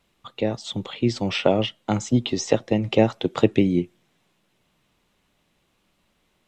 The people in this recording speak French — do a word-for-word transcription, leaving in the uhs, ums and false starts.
Leurs cartes sont prises en charge ainsi que certaines cartes prépayées.